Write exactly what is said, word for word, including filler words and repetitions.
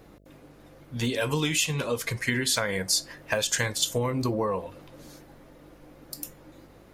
The evolution of computer science has transformed the world.